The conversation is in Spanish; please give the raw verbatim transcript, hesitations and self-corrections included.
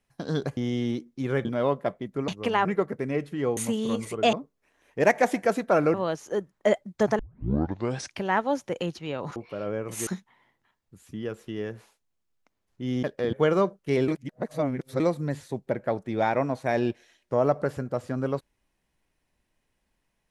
Y, y el nuevo capítulo, lo claro. único que tenía H B O, sí, sí, por eso. Era casi, casi para los... Uh, uh, total... esclavos de H B O. Para ver... Sí, así es. Y recuerdo que los me super cautivaron, o sea, el, toda la presentación de los